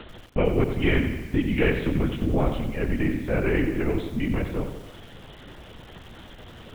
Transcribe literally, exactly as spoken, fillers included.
But once again, thank you guys so much for watching Everyday Saturday with your host, me, myself.